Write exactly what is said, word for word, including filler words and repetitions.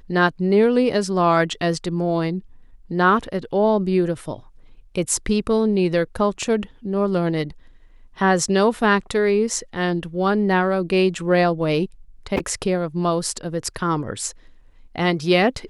not nearly as large as Des Moines, not at all beautiful, its people neither cultured nor learned, has no factories, and one narrow-gauge railway takes care of most of its commerce. And yet